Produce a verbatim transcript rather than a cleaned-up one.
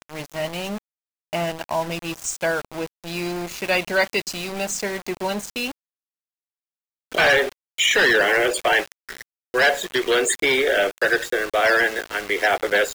presenting, and I'll maybe start with you. Should I direct it to you, Mister Dublinski? Uh, sure, Your Honor, that's fine. Ratz Dublinski, uh, Frederickson and Byron, on behalf of S